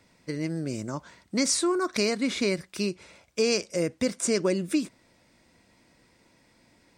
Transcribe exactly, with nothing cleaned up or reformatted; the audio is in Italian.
nemmeno nessuno che ricerchi e eh, persegua il vizio